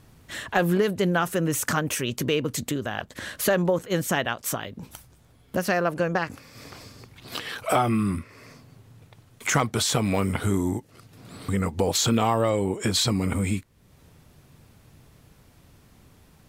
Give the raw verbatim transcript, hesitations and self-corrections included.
I've lived enough in this country to be able to do that. So I'm both inside, outside. That's why I love going back. Um, Trump is someone who, you know, Bolsonaro is someone who he